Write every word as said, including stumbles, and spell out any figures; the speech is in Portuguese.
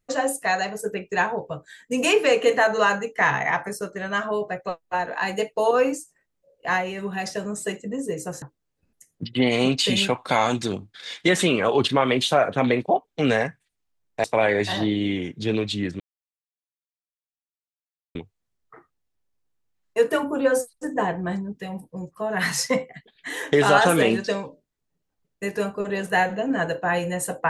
da escada, aí você tem que tirar a roupa. Ninguém vê quem tá do lado de cá. A pessoa tirando a roupa, é claro. Aí depois, aí o resto eu não sei te dizer. Só sei que Gente, tem. chocado. E assim, ultimamente tá, tá bem comum, né? As praias É. de, de nudismo. Eu tenho curiosidade, mas não tenho um, coragem. Falar sério, eu Exatamente. tenho, eu tenho uma curiosidade danada para ir nessa